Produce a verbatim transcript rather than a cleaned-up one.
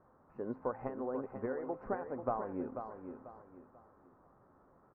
For handling variable traffic volumes.